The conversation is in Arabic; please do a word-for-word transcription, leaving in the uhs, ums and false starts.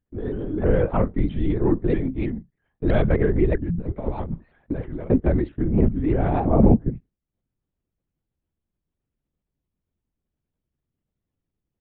الار بي جي رول بلاينج جيم لعبة جميلة جدا طبعا، لكن لو انت مش في المود ليها ممكن